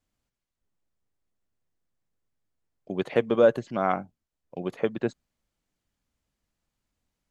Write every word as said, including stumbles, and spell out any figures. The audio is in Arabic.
وبتحب بقى تسمع وبتحب تسمع